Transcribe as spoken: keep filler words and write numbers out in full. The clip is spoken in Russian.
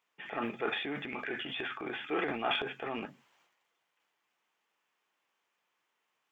за всю демократическую историю нашей страны.